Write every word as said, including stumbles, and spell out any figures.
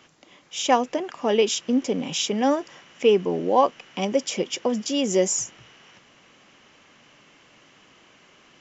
Shelton College International, Faber Walk and the Church of Jesus.